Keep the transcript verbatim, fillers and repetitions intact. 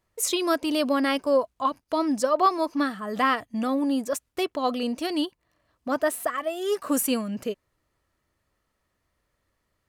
श्रीमतीले बनाएको अप्पम जब मुखमा हाल्दा नौनी जस्तै पग्लिन्थ्यो नि, म त साह्रै खुसी हुन्थेँ।